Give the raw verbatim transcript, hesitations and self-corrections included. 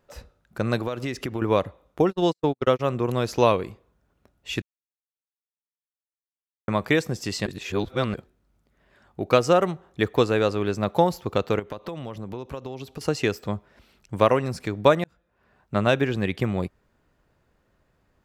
Конногвардейский бульвар пользовался у горожан дурной славой. Считаем окрестности семьдесят. У казарм легко завязывали знакомства, которые потом можно было продолжить по соседству в воронинских банях на набережной реки Мой.